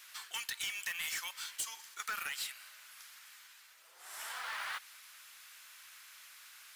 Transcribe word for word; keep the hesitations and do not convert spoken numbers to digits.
und ihm den Echo zu überreichen.